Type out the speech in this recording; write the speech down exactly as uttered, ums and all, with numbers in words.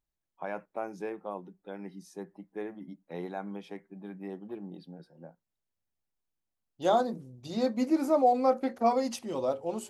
hayattan zevk aldıklarını hissettikleri bir eğlenme şeklidir diyebilir miyiz mesela? Yani diyebiliriz ama onlar pek kahve içmiyorlar. Onu